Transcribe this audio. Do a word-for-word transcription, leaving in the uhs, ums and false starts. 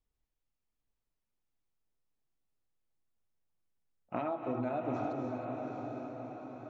Ah, pues nada, pues